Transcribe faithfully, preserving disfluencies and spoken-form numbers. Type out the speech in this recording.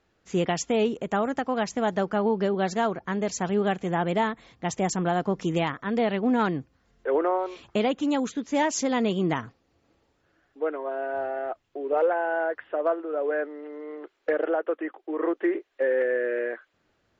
zie gaztei, eta horretako gazte bat daukagu geugaz gaur, Ander Sarriugarte da bera, Gazte Asanbladako kidea. Ander, egunon? Egunon. Eraikina hustutzea zelan eginda? Bueno, ba, udalak zabaldu dauen errelatotik urruti, e,